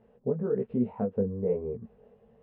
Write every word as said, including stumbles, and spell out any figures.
Wonder if he has a name.